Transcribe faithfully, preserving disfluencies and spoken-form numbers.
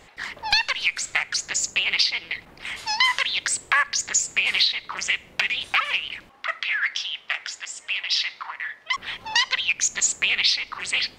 Nobody expects the Spanish in... Nobody expects the Spanish Inquisition. Hey, prepare a key next the Spanish Inquisition. Nobody expects the Spanish Inquisition.